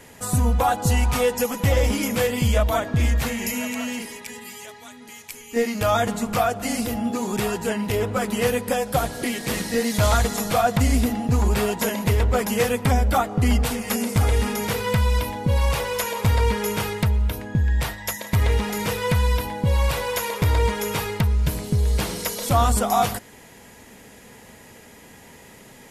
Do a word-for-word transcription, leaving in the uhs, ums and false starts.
सुबाची के जब दे ही मेरी अपाटी थी, तेरी नाड़ झुका दी हिंदूर झंडे बगैर कह काटी थी, तेरी नाड़ झुका दी हिंदूर झंडे बगैर कह काटी थी। सांस आख